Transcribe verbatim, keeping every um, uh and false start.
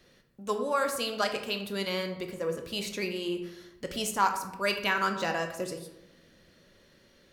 The war seemed like it came to an end because there was a peace treaty. The peace talks break down on Jeddah because there's a